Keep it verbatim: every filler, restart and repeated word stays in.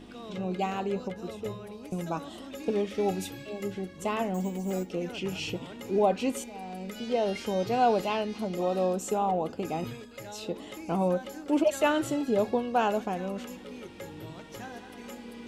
那种压力和不确定吧。特别是我不确定就是家人会不会给支持。我之前毕业的时候，真的我家人很多都希望我可以赶紧去，然后不说相亲结婚吧，都反正